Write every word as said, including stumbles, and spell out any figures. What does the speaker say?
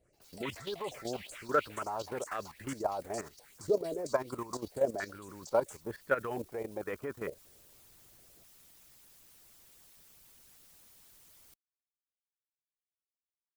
مجھے وہ خوبصورت مناظر اب بھی یاد ہیں جو میں نے بنگلورو سے منگلورو تک وسٹاڈوم ٹرین میں دیکھے تھے۔